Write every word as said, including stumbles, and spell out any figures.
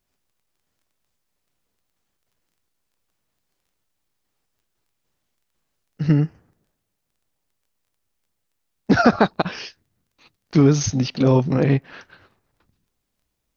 Mhm. Du wirst es nicht glauben, ey.